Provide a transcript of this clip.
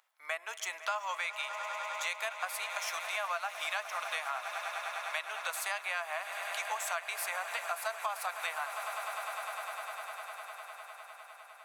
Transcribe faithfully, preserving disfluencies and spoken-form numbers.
ਮੈਨੂੰ ਚਿੰਤਾ ਹੋਵੇਗੀ ਜੇਕਰ ਅਸੀਂ ਅਸ਼ੁੱਧੀਆਂ ਵਾਲਾ ਹੀਰਾ ਚੁਣਦੇ ਹਾਂ। ਮੈਨੂੰ ਦੱਸਿਆ ਗਿਆ ਹੈ ਕਿ ਉਹ ਸਾਡੀ ਸਿਹਤ 'ਤੇ ਅਸਰ ਪਾ ਸਕਦੇ ਹਨ।